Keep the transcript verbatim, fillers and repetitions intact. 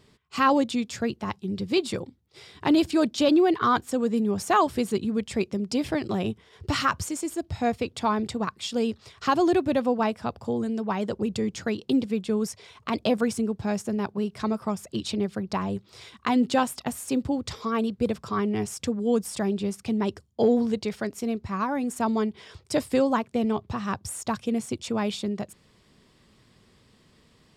how would you treat that individual? And if your genuine answer within yourself is that you would treat them differently, perhaps this is the perfect time to actually have a little bit of a wake-up call in the way that we do treat individuals and every single person that we come across each and every day. And just a simple, tiny bit of kindness towards strangers can make all the difference in empowering someone to feel like they're not perhaps stuck in a situation that's